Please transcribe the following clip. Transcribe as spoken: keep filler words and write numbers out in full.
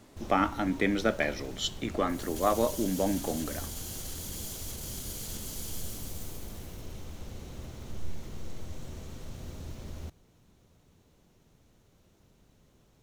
pa en temps de pèsols i quan trobava un bon congre.